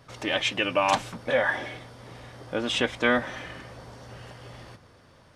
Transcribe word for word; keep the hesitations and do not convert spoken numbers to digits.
to actually get it off. There. There's a shifter.